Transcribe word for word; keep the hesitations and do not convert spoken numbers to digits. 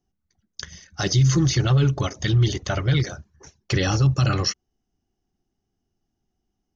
Allí funcionaba el cuartel militar belga, creado para los